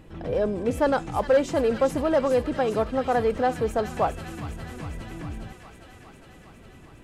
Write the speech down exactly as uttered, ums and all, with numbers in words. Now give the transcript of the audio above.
Mission operation impossible एवं एथि पई गठन करा जायतिला स्पेशल स्क्वाड।